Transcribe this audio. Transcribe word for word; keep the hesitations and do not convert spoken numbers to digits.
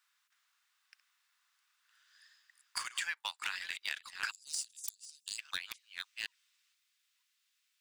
คุณช่วยบอกรายละเอียดของคำนี้ได้ไหม